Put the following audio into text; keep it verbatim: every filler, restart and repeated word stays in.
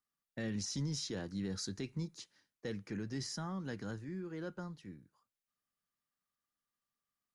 Elle s'initia à diverses techniques telles que le dessin, la gravure et la peinture.